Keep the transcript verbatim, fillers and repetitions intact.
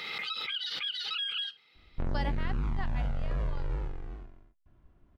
Perhaps the idea was